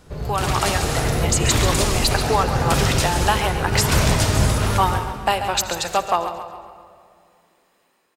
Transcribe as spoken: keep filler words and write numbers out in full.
Kuolema ajatteleminen siis tuo mun mielestä kuolemaa yhtään lähemmäksi, vaan päinvastoin se vapauttaa.